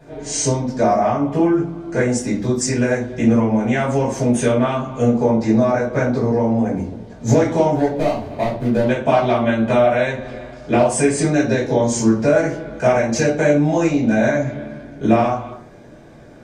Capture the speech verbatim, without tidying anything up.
Sunt garantul că instituțiile din România vor funcționa în continuare pentru români. Voi convoca partidele parlamentare la o sesiune de consultări care începe mâine la